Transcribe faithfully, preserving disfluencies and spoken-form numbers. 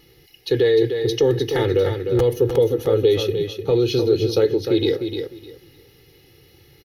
Today, Today Historica Canada, Canada, a not-for-profit foundation, foundation, publishes this encyclopedia.